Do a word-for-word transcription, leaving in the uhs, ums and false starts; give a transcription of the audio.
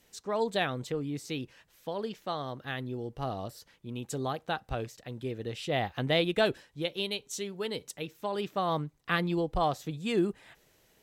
Scroll down till you see Folly Farm Annual Pass. You need to like that post and give it a share. And there you go. You're in it to win it. A Folly Farm Annual Pass for you